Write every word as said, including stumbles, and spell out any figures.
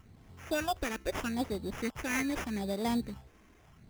Solo para personas de dieciocho años en adelante.